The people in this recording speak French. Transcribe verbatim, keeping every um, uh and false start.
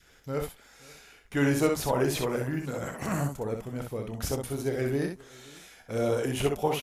neuf que les hommes sont allés sur la Lune pour la première fois. Donc ça me faisait rêver. Euh, et je reproche